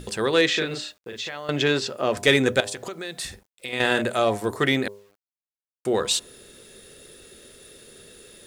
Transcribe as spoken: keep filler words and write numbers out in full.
to relations, the challenges of getting the best equipment, and of recruiting force.